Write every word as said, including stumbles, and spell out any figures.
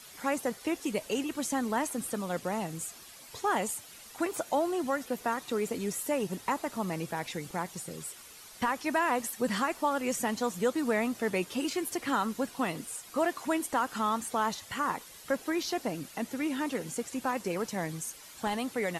Priced at fifty to eighty percent less than similar brands. Plus, Quince only works with factories that use safe and ethical manufacturing practices. Pack your bags with high-quality essentials you'll be wearing for vacations to come with Quince. Go to quince.com slash pack for free shipping and three sixty-five day returns. Planning for your